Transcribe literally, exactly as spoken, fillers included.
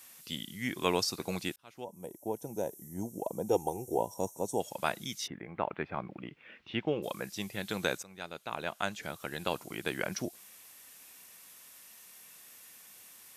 抵御俄罗斯的攻击。他说，美国正在与我们的盟国和合作伙伴一起领导这项努力，提供我们今天正在增加的大量安全和人道主义的援助。